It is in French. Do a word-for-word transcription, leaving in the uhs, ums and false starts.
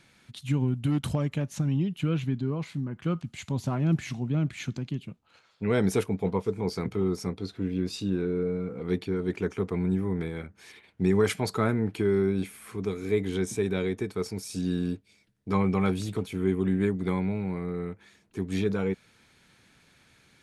qui dure deux, trois, quatre, cinq minutes, tu vois, je vais dehors, je fume ma clope, et puis je pense à rien, puis je reviens, et puis je suis au taquet, tu vois. Ouais, mais ça, je comprends parfaitement. C'est un peu, c'est un peu ce que je vis aussi euh, avec, euh, avec la clope à mon niveau. Mais, euh, mais ouais, je pense quand même qu'il faudrait que j'essaye d'arrêter. De toute façon, si dans, dans la vie, quand tu veux évoluer, au bout d'un moment, euh, t'es obligé d'arrêter.